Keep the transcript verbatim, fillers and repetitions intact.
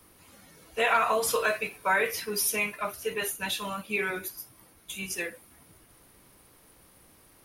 There are also epic bards who sing of Tibet's national hero Geser.